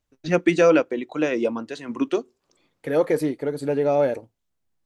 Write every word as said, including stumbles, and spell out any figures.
¿Se ha pillado la película de Diamantes en Bruto? Creo que sí, creo que sí la he llegado a ver.